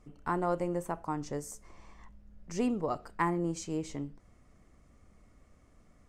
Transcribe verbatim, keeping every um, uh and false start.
unearthing the subconscious, dream work and initiation.